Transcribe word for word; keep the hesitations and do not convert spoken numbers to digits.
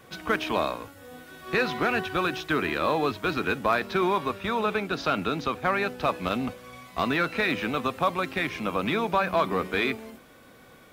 Critchlow. His Greenwich Village studio was visited by two of the few living descendants of Harriet Tubman on the occasion of the publication of a new biography